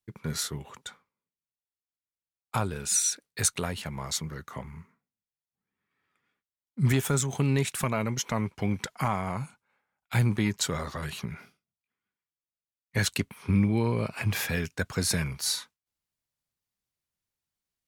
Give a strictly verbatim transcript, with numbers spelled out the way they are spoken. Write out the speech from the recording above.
Ergebnis sucht. Alles ist gleichermaßen willkommen. Wir versuchen nicht von einem Standpunkt A ein B zu erreichen. Es gibt nur ein Feld der Präsenz.